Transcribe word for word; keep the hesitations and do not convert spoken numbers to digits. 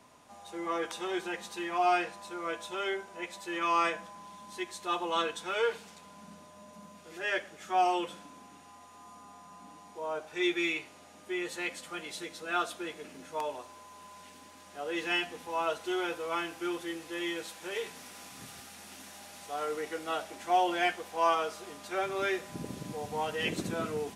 two oh two is X T I two oh two, X T I six thousand two, and they're controlled by a P V V S X twenty-six loudspeaker controller. Now these amplifiers do have their own built-in D S P, so we can uh, control the amplifiers internally or by the external